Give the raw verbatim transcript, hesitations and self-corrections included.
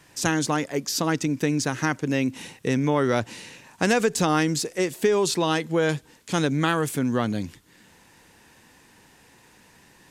Sounds like exciting things are happening in Moira. And other times it feels like we're kind of marathon running.